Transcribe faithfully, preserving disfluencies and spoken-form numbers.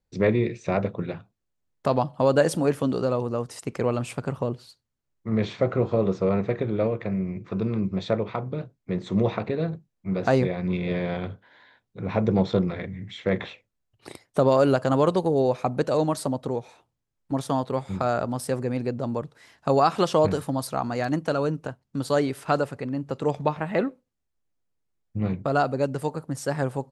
بالنسبة لي السعادة كلها. طبعا. هو ده اسمه ايه الفندق ده، لو لو تفتكر، ولا مش فاكر خالص؟ مش فاكره خالص، هو انا فاكر اللي هو كان فضلنا نتمشى له حبة من سموحة كده بس ايوه. يعني آه، لحد ما وصلنا يعني مش فاكر. طب اقول لك، انا برضو حبيت قوي مرسى مطروح. مرسى مطروح آه، مصيف جميل جدا برضو. هو احلى شواطئ في مصر عامه، يعني انت لو انت مصيف هدفك ان انت تروح بحر حلو، مم. فلا بجد فوقك من الساحل وفوق